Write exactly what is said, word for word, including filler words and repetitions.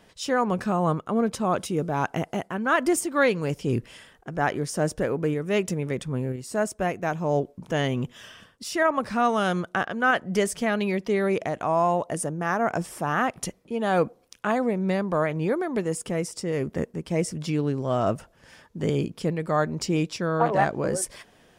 Cheryl McCollum, I want to talk to you about, I'm not disagreeing with you about your suspect will be your victim, your victim will be your suspect, that whole thing. Cheryl McCollum, I'm not discounting your theory at all. As a matter of fact, you know, I remember, and you remember this case too, the, the case of Julie Love, the kindergarten teacher oh, that was,